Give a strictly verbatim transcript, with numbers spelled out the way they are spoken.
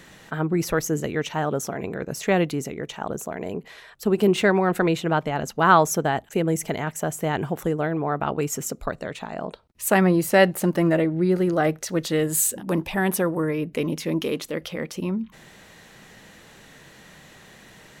um, resources that your child is learning or the strategies that your child is learning. So we can share more information about that as well so that families can access that and hopefully learn more about ways to support their child. Saima, you said something that I really liked, which is when parents are worried, they need to engage their care team.